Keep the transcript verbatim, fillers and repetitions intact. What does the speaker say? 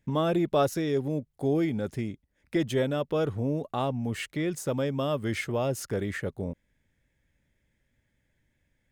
મારી પાસે એવું કોઈ નથી કે જેના પર હું આ મુશ્કેલ સમયમાં વિશ્વાસ કરી શકું.